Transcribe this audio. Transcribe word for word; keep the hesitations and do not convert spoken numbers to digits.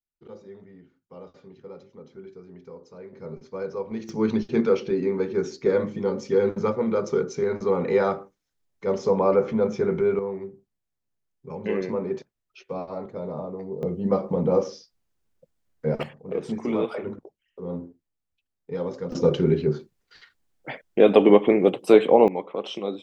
Das irgendwie war das für mich relativ natürlich, dass ich mich da auch zeigen kann. Es war jetzt auch nichts, wo ich nicht hinterstehe, irgendwelche Scam-finanziellen Sachen da zu erzählen, sondern eher ganz normale finanzielle Bildung. Warum sollte Mhm. man E T F sparen? Keine Ahnung. Äh, Wie macht man das? Ja, und Das jetzt ist nicht zu meinem cool. eigenen Kopf, sondern eher was ganz Natürliches. Ja, darüber können wir tatsächlich auch noch mal quatschen. Also